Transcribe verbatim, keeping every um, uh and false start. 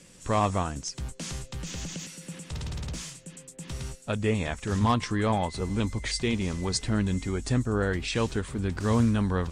Province. A day after Montreal's Olympic Stadium was turned into a temporary shelter for the growing number of